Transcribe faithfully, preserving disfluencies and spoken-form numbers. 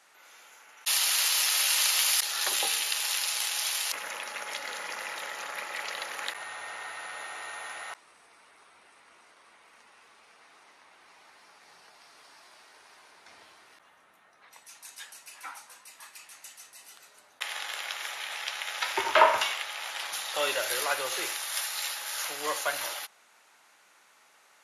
倒一点这个辣椒碎，出锅翻炒。